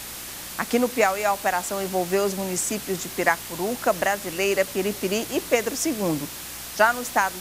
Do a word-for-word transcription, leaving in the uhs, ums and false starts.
Aqui no Piauí, a operação envolveu os municípios de Piracuruca, Brasileira, Piripiri e Pedro segundo. Já no estado